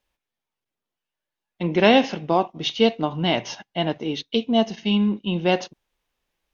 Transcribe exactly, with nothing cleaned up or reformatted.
In grefverbod bestiet noch net en it is ek net te finen yn wet.